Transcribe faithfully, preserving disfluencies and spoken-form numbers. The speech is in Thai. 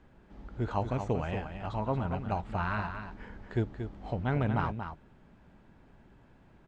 คือเขาก็สวยอ่ะแล้วเขาก็เหมือนแบบดอกฟ้าคือคือผมแม่งเหมือนหมา